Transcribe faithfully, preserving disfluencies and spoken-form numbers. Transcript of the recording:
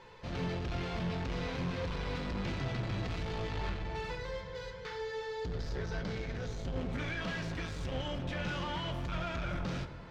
Ses amis ne sont plus, reste que son cœur en feu.